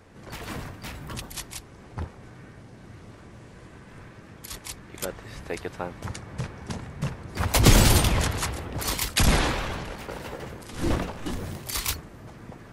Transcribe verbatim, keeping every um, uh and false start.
You got this, take your time.